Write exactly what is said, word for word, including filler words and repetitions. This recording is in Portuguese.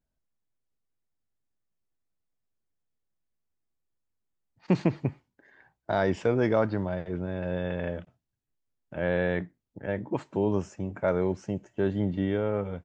Ah, isso é legal demais, né? É, é, é gostoso, assim, cara. Eu sinto que hoje em dia.